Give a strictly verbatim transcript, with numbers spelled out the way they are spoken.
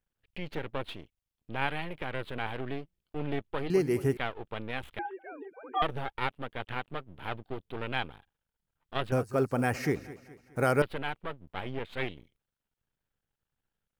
टीचरपछि नारायणका रचनाहरूले उनले पहिले लेखेका उपन्यासका अर्ध आत्मकथात्मक भावको तुलनामा अझ कल्पनाशील र रचनात्मक बाह्य शैली